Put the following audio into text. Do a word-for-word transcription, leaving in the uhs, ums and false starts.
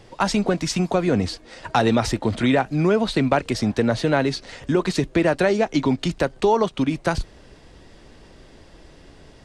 a cincuenta y cinco aviones. Además se construirá nuevos embarques internacionales, lo que se espera atraiga y conquista a todos los turistas